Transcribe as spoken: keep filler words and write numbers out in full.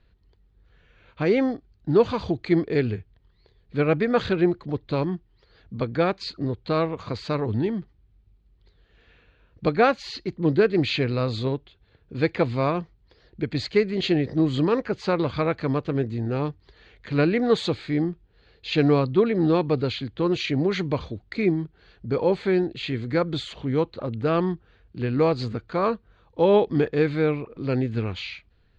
האם נוכח חוקים אלה ורבים אחרים כמותם, בג"ץ נותר חסר אונים? בג"ץ התמודד עם שאלה זאת וקבע בפסקי דין שניתנו זמן קצר לאחר הקמת המדינה כללים נוספים שנועדו למנוע בד השלטון שימוש בחוקים באופן שיפגע בזכויות אדם ללא הצדקה או מעבר לנדרש.